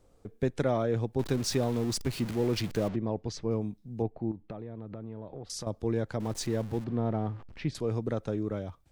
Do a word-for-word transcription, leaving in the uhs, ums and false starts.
Petra a jeho potenciálne úspechy dôležité, aby mal po svojom boku Taliana Daniela Ossa, Poliaka Macieja Bodnara či svojho brata Juraja?